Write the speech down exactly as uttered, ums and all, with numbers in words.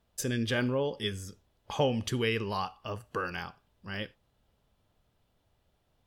medicine in general is home to a lot of burnout, right?